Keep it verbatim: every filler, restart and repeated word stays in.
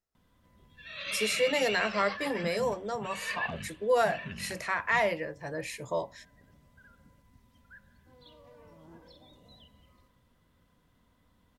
其实那个男孩并没有那么好，只不过是他爱着他的时候。